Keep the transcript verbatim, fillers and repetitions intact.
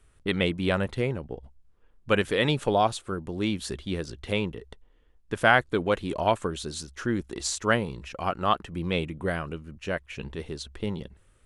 It may be unattainable, but if any philosopher believes that he has attained it, the fact that what he offers as the truth is strange ought not to be made a ground of objection to his opinion.